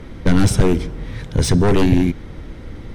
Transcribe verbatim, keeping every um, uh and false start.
nastavi da se bori